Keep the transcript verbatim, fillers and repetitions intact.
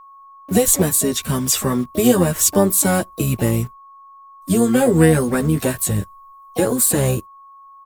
This message comes from B O F sponsor eBay. You'll know real when you get it. It'll say,